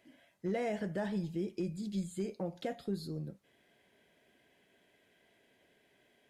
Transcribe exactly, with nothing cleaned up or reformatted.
L'aire d'arrivée est divisée en quatre zones.